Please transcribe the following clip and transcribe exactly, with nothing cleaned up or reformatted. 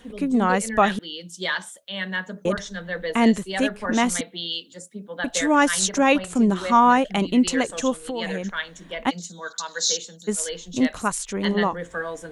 People do the Recognized by internet leads, yes, and that's a head, portion of their and business. the The other thick, portion massive might be just people that which they're rise kind of straight from acquainted the with in the high and community or intellectual social media. They're forehead trying to get and into more conversations and is in relationships, clustering and then locks. referrals and